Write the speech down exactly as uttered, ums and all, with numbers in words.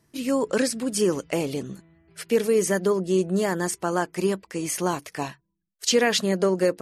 Ю разбудил Эллен. Впервые за долгие дни она спала крепко и сладко. Вчерашняя долгая